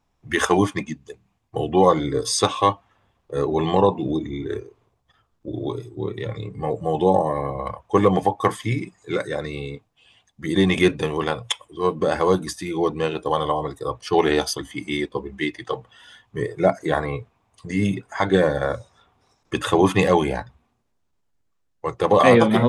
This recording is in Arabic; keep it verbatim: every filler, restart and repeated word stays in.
بيخوفني جدا موضوع الصحة آه، والمرض وال... و- ويعني مو- موضوع آه، كل ما افكر فيه لا يعني بيقلقني جدا. يقول انا يقعد بقى هواجس تيجي جوه دماغي، طب انا لو عملت كده طب شغلي هيحصل فيه ايه، طب بيتي، طب م- لا يعني دي حاجة بتخوفني قوي يعني. وانت بقى ايوه، انا اعتقد